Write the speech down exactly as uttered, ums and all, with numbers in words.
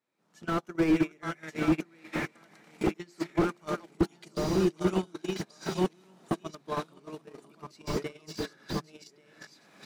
It's not the radiator. It is the water puddle. You can see little leaves up on the block a little bit. You can see stains on these stains.